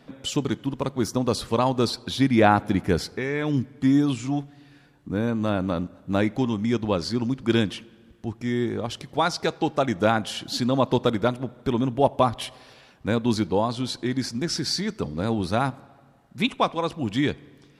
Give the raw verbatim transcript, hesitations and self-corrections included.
sobretudo para a questão das fraldas geriátricas. É um peso, né, na, na, na economia do asilo muito grande, porque acho que quase que a totalidade, se não a totalidade, pelo menos boa parte, né, dos idosos, eles necessitam, né, usar vinte e quatro horas por dia